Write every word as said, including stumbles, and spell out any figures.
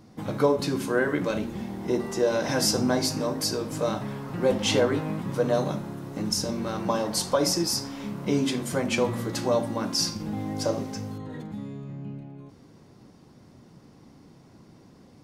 a go-to for everybody. It uh, has some nice notes of uh, red cherry, vanilla, and some uh, mild spices, aged in French oak for twelve months. Salute.